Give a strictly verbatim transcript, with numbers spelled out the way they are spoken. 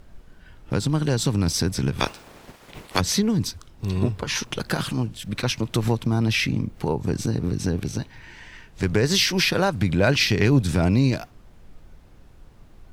ואז הוא אמר לי, עזוב, נעשה את זה לבד. עשינו את זה. הוא פשוט לקחנו, ביקשנו טובות מאנשים פה וזה וזה וזה. ובאיזשהו שלב, בגלל שאהוד ואני